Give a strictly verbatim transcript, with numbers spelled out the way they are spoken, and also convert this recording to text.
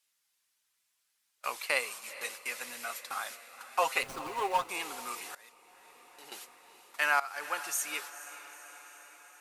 Okay, you've been given enough time. Okay, so we were walking into the movie, right? Mm-hmm. And uh, I went to see it